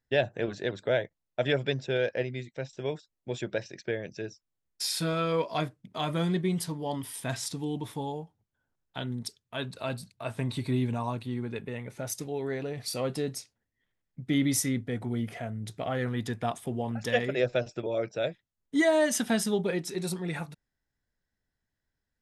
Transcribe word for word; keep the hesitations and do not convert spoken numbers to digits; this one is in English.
Yeah, it was it was great. Have you ever been to any music festivals? What's your best experiences? So I've I've only been to one festival before, and I I I think you could even argue with it being a festival, really. So I did B B C Big Weekend, but I only did that for one That's definitely day. a festival, I would say. Yeah, it's a festival, but it's it doesn't really have